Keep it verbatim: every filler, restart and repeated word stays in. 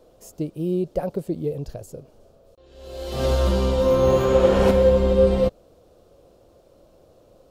Danke für Ihr Interesse.